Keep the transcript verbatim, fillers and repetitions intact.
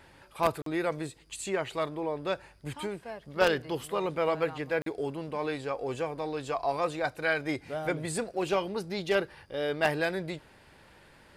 Xatırlayıram, biz kiçik yaşlarında olanda bütün bəli, dostlarla bərabər gedərdik, odun dalıca, ocaq dalıca, ağac gətirərdik və bizim ocağımız digər e, məhəllənin digər